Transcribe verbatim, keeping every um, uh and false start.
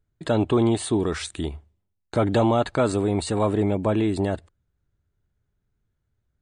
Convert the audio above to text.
Антоний Сурожский. Когда мы отказываемся во время болезни от